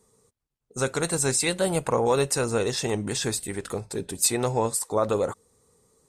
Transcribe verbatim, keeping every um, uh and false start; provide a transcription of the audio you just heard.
Закрите засідання проводиться за рішенням більшості від конституційного складу Верховної Ради.